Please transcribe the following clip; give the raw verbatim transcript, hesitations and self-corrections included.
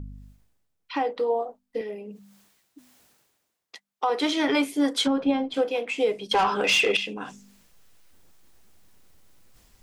太多，对。哦，就是类似秋天，秋天去也比较合适，是吗？